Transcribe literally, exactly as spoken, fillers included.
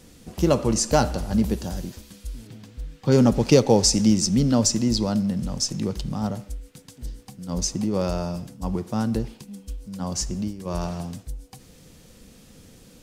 kila polisi kata anipe taarifa. Kwa hiyo napokea kwa O C Ds. Mimi nina O C Ds wanne, nina O C D wa Kimara, nina O C D wa Mabwepande, nina O C D wa